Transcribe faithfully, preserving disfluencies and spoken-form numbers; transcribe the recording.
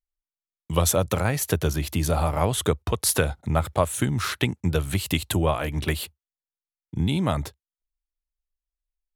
Was erdreistete sich dieser herausgeputzte, nach Parfüm stinkende Wichtigtuer eigentlich? Niemand.